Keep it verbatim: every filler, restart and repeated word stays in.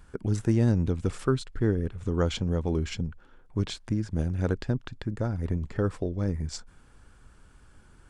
It was the end of the first period of the Russian Revolution, which these men had attempted to guide in careful ways.